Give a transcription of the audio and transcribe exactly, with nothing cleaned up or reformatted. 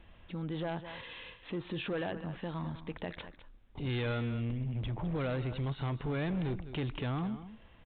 qui ont déjà fait ce choix-là d'en faire un spectacle. Et euh, du coup, voilà, effectivement, c'est un poème de quelqu'un